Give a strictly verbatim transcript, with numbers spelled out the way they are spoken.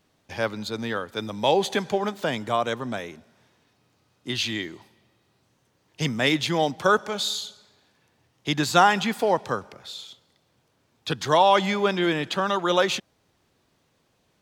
the heavens and the earth. And the most important thing God ever made is you. He made you on purpose. He designed you for a purpose, to draw you into an eternal relationship.